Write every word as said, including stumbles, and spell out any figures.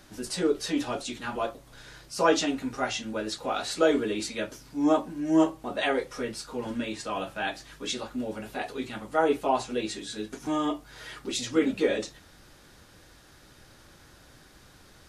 There's two, two types. You can have like sidechain compression, where there's quite a slow release, you get like the Eric Prydz Call on Me style effect, which is like more of an effect, or you can have a very fast release, which is, which is really good.